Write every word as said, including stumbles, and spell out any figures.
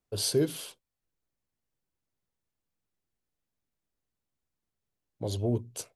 الصيف. مظبوط.